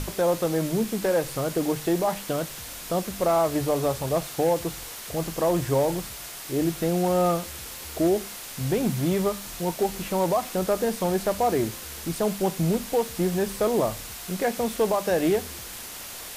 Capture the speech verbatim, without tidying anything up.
Uma tela também muito interessante, eu gostei bastante, tanto para a visualização das fotos quanto para os jogos. Ele tem uma cor bem viva, uma cor que chama bastante a atenção nesse aparelho. Isso é um ponto muito positivo nesse celular. Em questão de sua bateria,